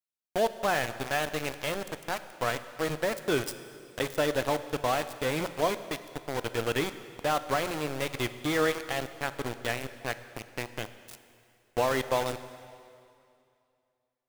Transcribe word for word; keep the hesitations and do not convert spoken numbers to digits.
More plans demanding an end to tax breaks for investors. They say the Help to Buy scheme won't fix affordability without reining in negative gearing and capital gains tax concessions. Worried volunteers